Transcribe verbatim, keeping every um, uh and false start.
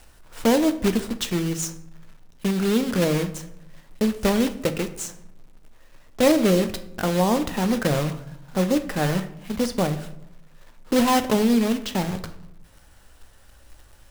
full of beautiful trees, and green glades, and thorny thickets. There lived, a long time ago, a woodcutter and his wife, who had only one child.